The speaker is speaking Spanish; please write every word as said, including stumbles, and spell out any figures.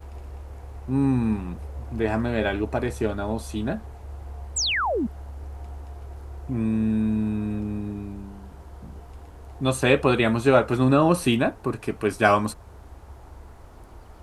Mmm, déjame ver algo parecido a una bocina. Mmm, no sé, podríamos llevar pues una bocina, porque pues ya vamos.